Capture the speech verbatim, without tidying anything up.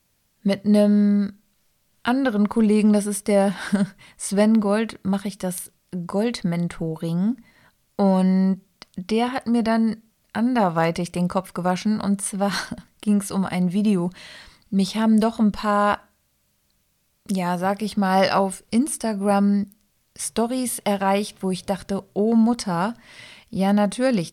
Mit einem anderen Kollegen, das ist der Sven Gold, mache ich das Gold-Mentoring. Und der hat mir dann anderweitig den Kopf gewaschen. Und zwar ging es um ein Video. Mich haben doch ein paar, ja, sag ich mal, auf Instagram Stories erreicht, wo ich dachte, oh Mutter, ja natürlich,